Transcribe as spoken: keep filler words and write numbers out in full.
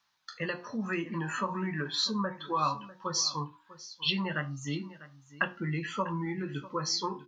Elle a prouvé une formule sommatoire de Poisson généralisée appelée formule de Poisson